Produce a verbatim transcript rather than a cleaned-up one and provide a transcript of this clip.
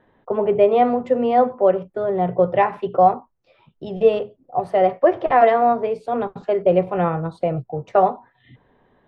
como que tenía mucho miedo por esto del narcotráfico y de, o sea, después que hablamos de eso, no sé, el teléfono, no sé, me escuchó,